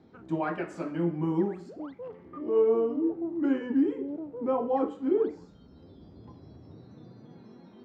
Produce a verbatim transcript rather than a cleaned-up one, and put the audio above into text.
Do I get some new moves? Uh, maybe. Now watch this.